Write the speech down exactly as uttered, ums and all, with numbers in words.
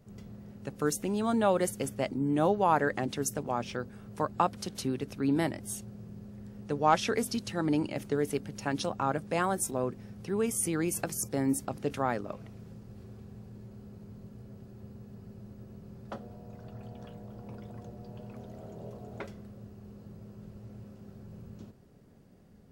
The first thing you will notice is that no water enters the washer for up to two to three minutes. The washer is determining if there is a potential out of balance load through a series of spins of the dry load.